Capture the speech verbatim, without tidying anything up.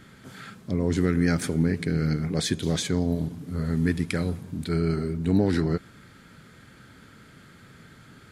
Alors je vais lui informer que la situation euh, médicale de, de mon joueur